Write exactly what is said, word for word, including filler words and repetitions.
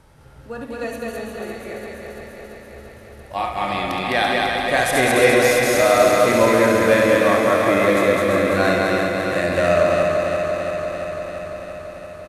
What have you guys been doing here? Uh, I mean, yeah, yeah. Cascade Ladies uh, came over here to the venue and rock our P D X tonight, and uh,